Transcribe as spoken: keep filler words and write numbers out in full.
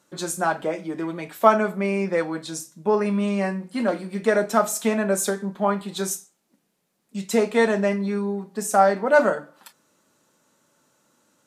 just not get you. They would make fun of me. They would just bully me. And, you know, you, you get a tough skin at a certain point. You just, you take it and then you decide whatever.